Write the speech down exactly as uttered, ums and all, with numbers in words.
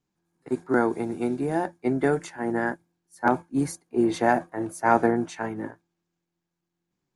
They grow in India, Indochina, Southeast Asia and southern China.